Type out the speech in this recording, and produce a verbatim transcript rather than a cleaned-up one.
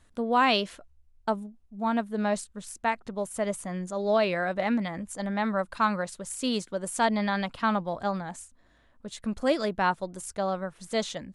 the wife of one of the most respectable citizens, a lawyer of eminence and a member of Congress, was seized with a sudden and unaccountable illness, which completely baffled the skill of her physician.